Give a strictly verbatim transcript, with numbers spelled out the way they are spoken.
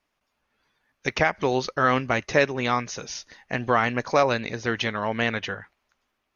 The Capitals are owned by Ted Leonsis, and Brian MacLellan is their general manager.